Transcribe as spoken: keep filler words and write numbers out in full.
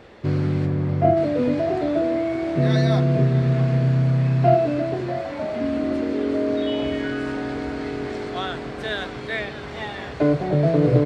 Yeah, yeah. One, two, three, yeah.